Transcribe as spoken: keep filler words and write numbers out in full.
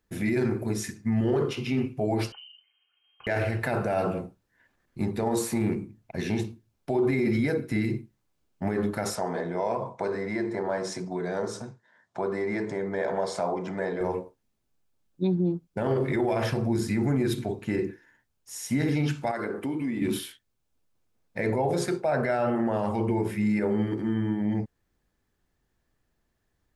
governo com esse monte de imposto que é arrecadado. Então, assim, a gente poderia ter uma educação melhor, poderia ter mais segurança, poderia ter me- uma saúde melhor. Uhum. Então, eu acho abusivo nisso, porque se a gente paga tudo isso, é igual você pagar numa rodovia um, um